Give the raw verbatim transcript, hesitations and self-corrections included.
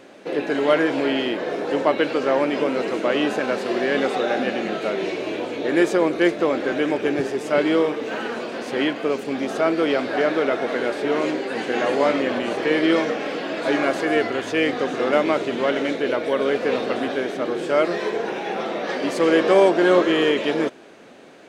Este lugar es muy, de un papel protagónico en nuestro país en la seguridad y la soberanía alimentaria. En ese contexto entendemos que es necesario seguir profundizando y ampliando la cooperación entre la U A M y el Ministerio. Hay una serie de proyectos, programas que indudablemente el acuerdo este nos permite desarrollar y sobre todo creo que, que es necesario